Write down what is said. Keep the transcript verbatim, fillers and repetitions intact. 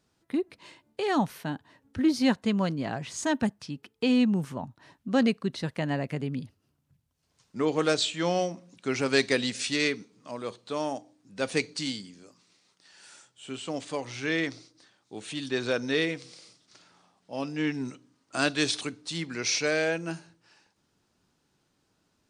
Et enfin, plusieurs témoignages sympathiques et émouvants. Bonne écoute sur Canal Académie. Nos relations que j'avais qualifiées en leur temps d'affectives se sont forgées au fil des années en une indestructible chaîne